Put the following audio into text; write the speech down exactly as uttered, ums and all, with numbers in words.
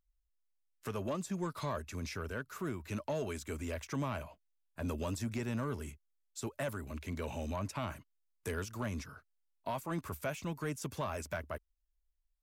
For the ones who work hard to ensure their crew can always go the extra mile, and the ones who get in early so everyone can go home on time, there's Grainger, offering professional-grade supplies backed by